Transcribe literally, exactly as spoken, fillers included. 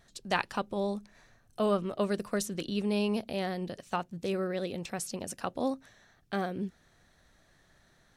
that couple um, over the course of the evening and thought that they were really interesting as a couple. Um,